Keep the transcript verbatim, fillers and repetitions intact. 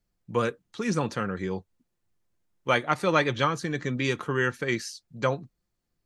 but please don't turn her heel. Like, I feel like if John Cena can be a career face, don't